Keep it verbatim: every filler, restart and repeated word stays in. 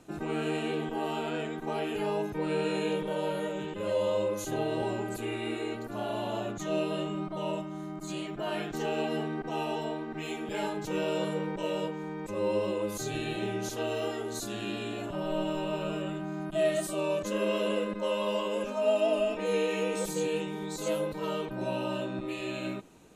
回来，快要回来，右手举他珍宝，敬拜珍宝，明亮珍宝，主心生喜爱。耶稣珍宝荣明心，向他冠冕。